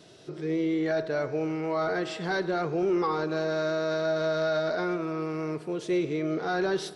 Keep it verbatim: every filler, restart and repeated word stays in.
ذريتهم وأشهدهم على أنفسهم ألست